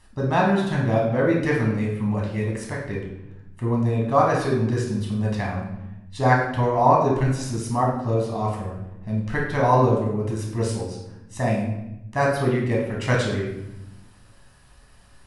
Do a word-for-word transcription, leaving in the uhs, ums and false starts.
But matters turned out very differently from what he had expected, for when they had got a certain distance from the town, Jack tore all the princess's smart clothes off her and pricked her all over with his bristles, saying, "That's what you get for treachery."